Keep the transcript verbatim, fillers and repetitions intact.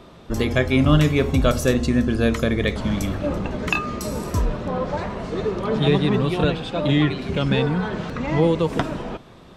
तो देखा कि इन्होंने भी अपनी काफ़ी सारी चीज़ें प्रिजर्व करके रखी हुई हैं। ये जी नुसरत ईट का मेन्यू वो तो